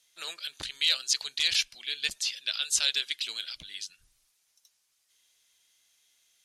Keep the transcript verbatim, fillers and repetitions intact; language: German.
Die Ordnung an Primär- und Sekundärspule lässt sich an der Anzahl der Wicklungen ablesen.